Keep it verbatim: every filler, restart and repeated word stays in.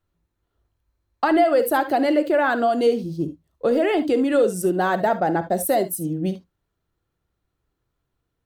Ọ na-ewete aka n'elekere anọ n'ehihie, ohere nke mmiri ozuzo na-adaba na pasentị iri.